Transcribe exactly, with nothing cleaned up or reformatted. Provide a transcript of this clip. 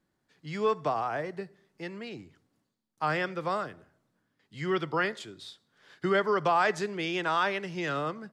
You abide in me. I am the vine. You are the branches. Whoever abides in me and I in him,